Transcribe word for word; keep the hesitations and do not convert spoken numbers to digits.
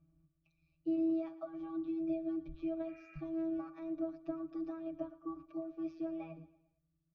Il y a aujourd'hui des ruptures extrêmement importantes dans les parcours professionnels.